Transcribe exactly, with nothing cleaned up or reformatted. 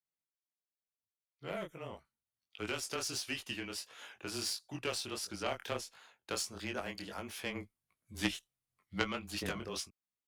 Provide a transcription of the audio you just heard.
Ja, genau. Also, das das ist wichtig und das das ist gut, dass du das gesagt hast, dass 'ne Rede eigentlich anfängt, sich wenn man sich Ja. damit aus'n